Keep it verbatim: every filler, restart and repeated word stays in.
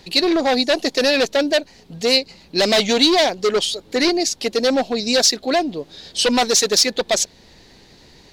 Quieren los habitantes tener el estándar de la mayoría de los trenes que tenemos hoy día circulando. Son más de setecientos pasajeros.